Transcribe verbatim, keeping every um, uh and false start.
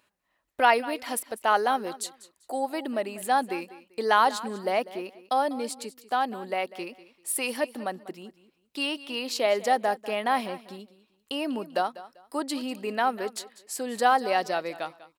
Private ਹਸਪਤਾਲਾਂ ਵਿੱਚ Covid ਮਰੀਜ਼ਾਂ ਦੇ ਇਲਾਜ ਨੂੰ ਲੈ ਕੇ ਅਨਿਸ਼ਚਿਤਤਾ ਨੂੰ ਲੈ ਕੇ ਸਿਹਤ ਮੰਤਰੀ ਕੇ ਕੇ ਸ਼ੈਲਜਾ ਦਾ ਕਹਿਣਾ ਹੈ ਕਿ ਇਹ ਮੁੱਦਾ ਕੁਝ ਹੀ ਦਿਨਾਂ ਵਿੱਚ ਸੁਲਝਾ ਲਿਆ ਜਾਵੇਗਾ।